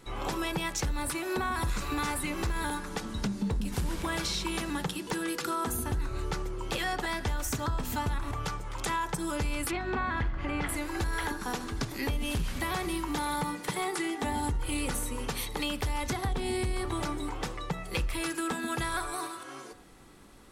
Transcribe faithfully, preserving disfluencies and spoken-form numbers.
Umeniacha mazima, mazima. Kikubwa heshima, kipi ulikosa? Iwe beda au sofa, tatu lizima, lizima. Nilidhani mapenzi rahisi, nikajaribu, nikaidhulumu nao.